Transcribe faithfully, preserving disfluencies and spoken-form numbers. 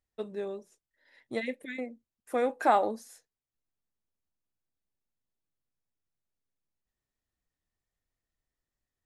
Meu Deus. E aí foi, foi o caos.